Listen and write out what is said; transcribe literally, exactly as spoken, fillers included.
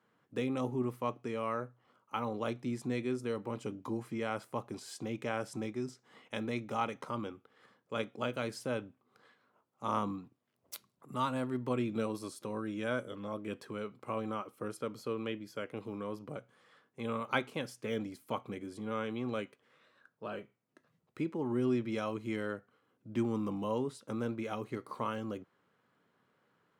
They know who the fuck they are. I don't like these niggas. They're a bunch of goofy ass fucking snake ass niggas, and they got it coming. Like like I said, um, not everybody knows the story yet, and I'll get to it. Probably not first episode, maybe second, who knows? But you know, I can't stand these fuck niggas. You know what I mean? Like, like people really be out here doing the most, and then be out here crying like.